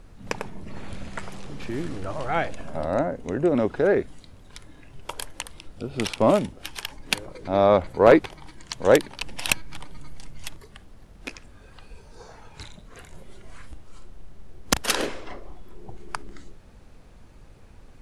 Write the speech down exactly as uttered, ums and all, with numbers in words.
Shooting, all right. All right, we're doing okay. This is fun. Uh, right, right.